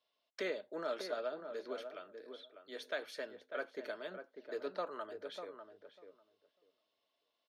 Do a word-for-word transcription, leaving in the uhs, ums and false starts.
Té una alçada de dues plantes i està exempt pràcticament de tota ornamentació.